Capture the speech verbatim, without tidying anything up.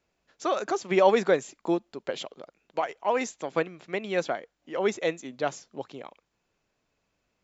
So cause we always go and s~ go to pet shops what but always for many many years right it always ends in just walking out